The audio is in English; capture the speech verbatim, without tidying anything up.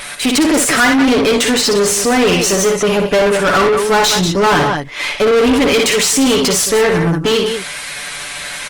She took as kindly an interest in the slaves as if they had been of her own flesh and blood, and would even intercede to spare them the beating.